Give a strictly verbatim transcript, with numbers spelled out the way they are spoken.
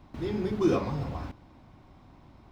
นี่ไม่เบื่อมั้งเหรอวะ